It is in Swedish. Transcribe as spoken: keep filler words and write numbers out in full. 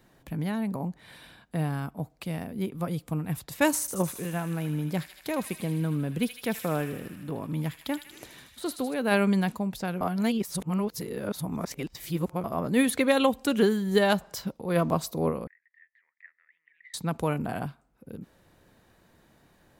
premiär en gång. Uh, och uh, gick på någon efterfest och ramlade in min jacka och fick en nummerbricka för då min jacka. Så står jag där och mina kompisar var nej som man åt som var helt fivo. Nu ska vi ha lotteriet och jag bara står och lyssnar på den där